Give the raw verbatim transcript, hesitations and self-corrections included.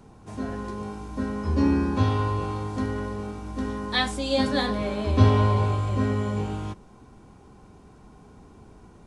Así es la ley.